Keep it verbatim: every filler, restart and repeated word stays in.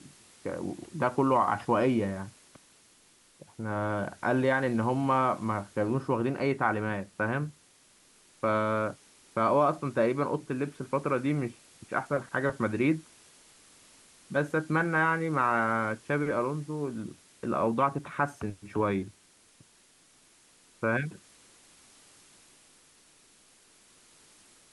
ك- ده كله عشوائية يعني. احنا قال لي يعني ان هم ما كانوش واخدين اي تعليمات، فاهم؟ ف فهو اصلا تقريبا اوضه اللبس الفتره دي مش مش احسن حاجه في مدريد. بس اتمنى يعني مع تشابي الونزو ال- الاوضاع تتحسن شويه، فاهم؟